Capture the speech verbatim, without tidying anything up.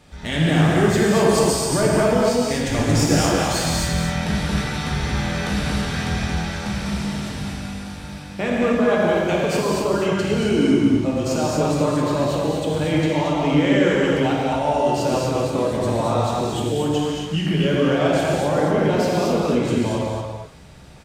And now, here's your hosts, Greg Rebels and Tony Stowers. And we're back with episode thirty-two of the Southwest Arkansas Sports Page on the air. We've got all the Southwest Arkansas high school sports you could ever ask for, and we've got some other things to talk about.